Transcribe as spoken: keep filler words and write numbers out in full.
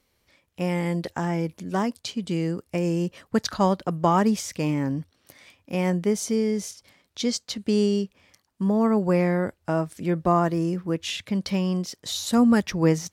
and I'd like to do a what's called a body scan. And this is just to be more aware of your body, which contains so much wisdom.